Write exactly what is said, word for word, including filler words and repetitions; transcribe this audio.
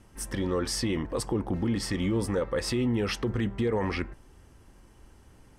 три ноль семь, поскольку были серьезные опасения, что при первом же